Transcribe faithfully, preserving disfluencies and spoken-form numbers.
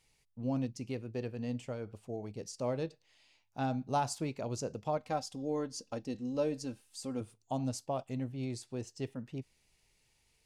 wanted to give a bit of an intro before we get started. Um, last week I was at the Podcast Awards. I did loads of sort of on the spot interviews with different people.